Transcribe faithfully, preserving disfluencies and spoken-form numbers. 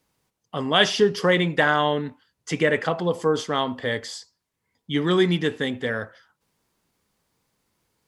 unless you're trading down to get a couple of first round picks, you really need to think there.